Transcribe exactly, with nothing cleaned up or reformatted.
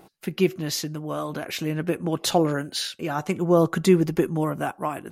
forgiveness in the world, actually, and a bit more tolerance. Yeah, I think the world could do with a bit more of that right